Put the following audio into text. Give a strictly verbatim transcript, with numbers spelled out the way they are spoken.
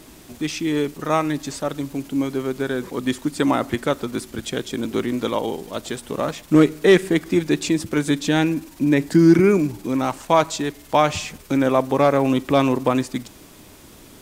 Deși e rar necesar din punctul meu de vedere o discuție mai aplicată despre ceea ce ne dorim de la o, acest oraș, noi efectiv de cincisprezece ani ne târâm în a face pași în elaborarea unui plan urbanistic.